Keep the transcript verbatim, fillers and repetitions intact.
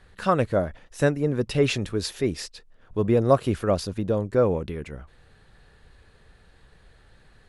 Connachar sent the invitation to his feast. Will be unlucky for us if we don't go, O Deirdre.